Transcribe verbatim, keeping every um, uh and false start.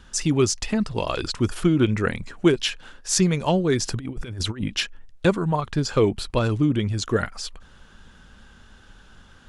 He was tantalized with food and drink, which, seeming always to be within his reach, ever mocked his hopes by eluding his grasp.